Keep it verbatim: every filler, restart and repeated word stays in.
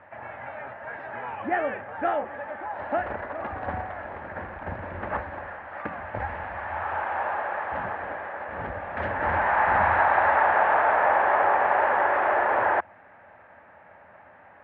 Yellow, go! Hut!